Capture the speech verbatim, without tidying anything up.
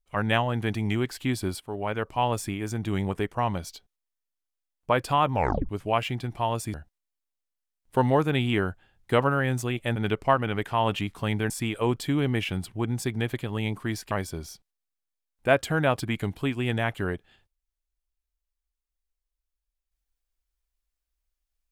are now inventing new excuses for why their policy isn't doing what they promised. By Todd Moore with Washington Policy. For more than a year, Governor Inslee and the Department of Ecology claimed their C O two emissions wouldn't significantly increase prices. That turned out to be completely inaccurate.